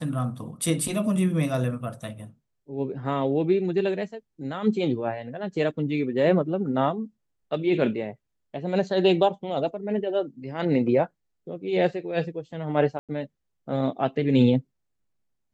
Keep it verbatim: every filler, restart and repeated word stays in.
सिनराम तो चे, चेरापूंजी भी मेघालय में पड़ता है क्या? वो भी- हाँ, वो भी मुझे लग रहा है शायद नाम चेंज हुआ है इनका ना, चेरापूंजी की बजाय मतलब नाम अब ये कर दिया है। ऐसा मैंने शायद एक बार सुना था, पर मैंने ज्यादा ध्यान नहीं दिया, क्योंकि ऐसे कोई ऐसे क्वेश्चन हमारे साथ में अ, आते भी नहीं है।